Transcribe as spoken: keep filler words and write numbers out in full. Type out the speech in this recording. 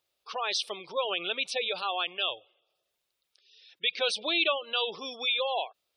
Christ from growing. Let me tell you how I know. Because we don't know who we are.